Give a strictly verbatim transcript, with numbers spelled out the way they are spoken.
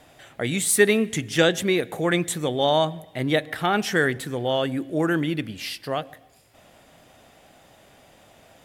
Are you sitting to judge me according to the law, and yet contrary to the law you order me to be struck?